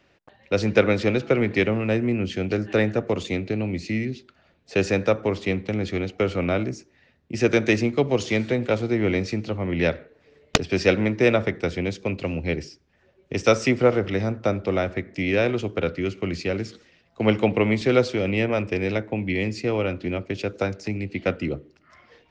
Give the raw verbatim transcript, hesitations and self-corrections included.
Las intervenciones permitieron una disminución del treinta por ciento en homicidios, sesenta por ciento en lesiones personales y setenta y cinco por ciento en casos de violencia intrafamiliar, especialmente en afectaciones contra mujeres. Estas cifras reflejan tanto la efectividad de los operativos policiales como el compromiso de la ciudadanía de mantener la convivencia durante una fecha tan significativa.